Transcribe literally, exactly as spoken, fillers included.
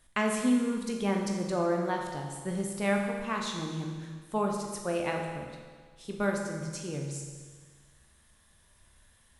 As he moved again to the door and left us, the hysterical passion in him forced its way outward. He burst into tears.